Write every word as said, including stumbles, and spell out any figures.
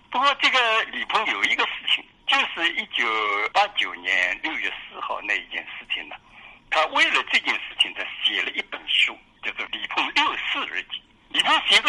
不过这个李鹏有一个事情，就是一九八九年六月四号那一件事情呢，他为了这件事情，他写了一本书，叫做《李鹏六四日记》。李鹏写过